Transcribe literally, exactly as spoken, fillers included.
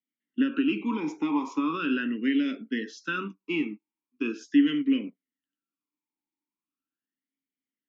La película está basada en la novela The Stand-In de Steven Blum.